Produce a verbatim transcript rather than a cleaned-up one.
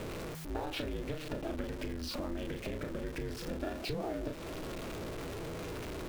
naturally gifted abilities or maybe capabilities that you are